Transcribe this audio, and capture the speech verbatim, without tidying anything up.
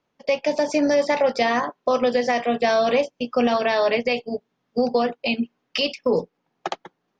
La biblioteca está siendo desarrollada por los desarrolladores y colaboradores de Google en GitHub.